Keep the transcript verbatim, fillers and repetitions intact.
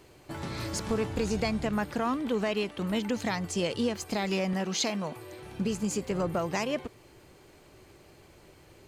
Според президента Макрон, доверието между Франция и Австралия е нарушено. Бизнесите в България